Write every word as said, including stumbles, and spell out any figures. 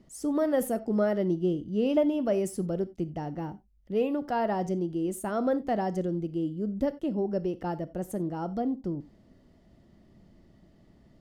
ಸುಮನಸ ಕುಮಾರನಿಗೆ ಏಳನೇ ವಯಸ್ಸು ಬರುತ್ತಿದ್ದಾಗ ರೇಣುಕಾರಾಜನಿಗೆ ಸಾಮಂತರಾಜರೊಂದಿಗೆ ಯುದ್ಧಕ್ಕೆ ಹೋಗಬೇಕಾದ ಪ್ರಸಂಗ ಬಂತು.